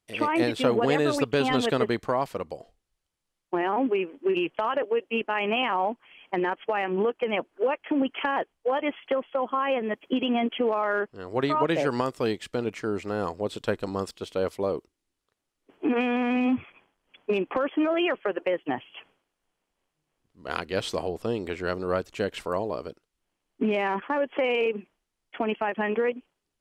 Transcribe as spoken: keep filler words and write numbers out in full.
trying and to so do when is the business going to be profitable? Well, we we thought it would be by now, and that's why I'm looking at what can we cut? What is still so high and that's eating into our yeah, what do you, What is your monthly expenditures now? What's it take a month to stay afloat? Mm, I mean, personally or for the business? I guess the whole thing, because you're having to write the checks for all of it. Yeah, I would say twenty-five hundred dollars.